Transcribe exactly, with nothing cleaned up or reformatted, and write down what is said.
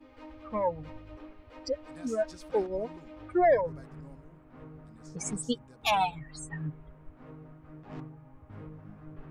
home. Just or home. This is the air sound.